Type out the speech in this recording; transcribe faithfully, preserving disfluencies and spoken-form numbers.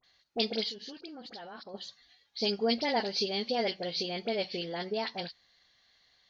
Entre sus últimos trabajos se encuentra la residencia del presidente de Finlandia, el